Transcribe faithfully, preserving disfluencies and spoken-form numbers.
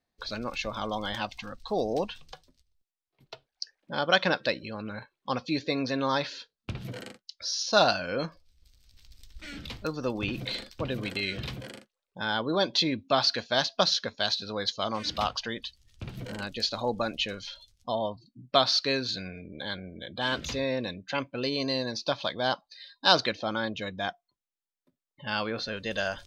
because I'm not sure how long I have to record. Uh, but I can update you on a, on a few things in life. So, over the week, what did we do? Uh, we went to Buskerfest. Buskerfest is always fun on Spark Street. Uh, just a whole bunch of of buskers and, and dancing and trampolining and stuff like that. That was good fun. I enjoyed that. Uh, we also did a